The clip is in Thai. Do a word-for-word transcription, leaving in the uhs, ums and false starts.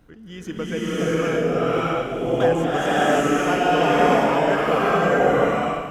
ยี่สิบเปอร์เซ็นต์แปดสิบเปอร์เซ็นต์